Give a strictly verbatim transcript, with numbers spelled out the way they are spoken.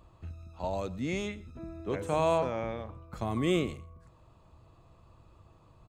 هادی دو تا کامی